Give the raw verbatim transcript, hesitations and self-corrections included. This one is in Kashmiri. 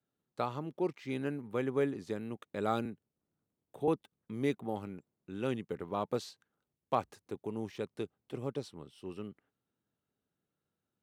تاہم کوٚر چینن ؤلہِ ؤلہِ زیننُک اعلان، كھو٘ت میک موہن لٲنہِ پٮ۪ٹھ واپس پتھ تہٕ کُنوُہ شیتھ تہٕ ترٛوہٲٹھس منٛز سوٗزُن